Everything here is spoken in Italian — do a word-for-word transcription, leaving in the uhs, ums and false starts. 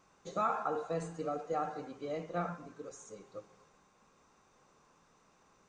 Partecipa al Festival Teatri di Pietra di Grosseto.